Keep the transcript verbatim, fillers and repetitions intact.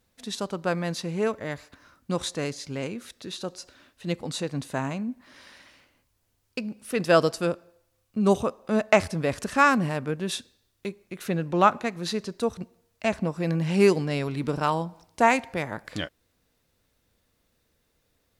Dus dat het bij mensen heel erg nog steeds leeft. Dus dat vind ik ontzettend fijn. Ik vind wel dat we nog uh, echt een weg te gaan hebben. Dus ik, ik vind het belangrijk. Kijk, we zitten toch echt nog in een heel neoliberaal tijdperk. Ja.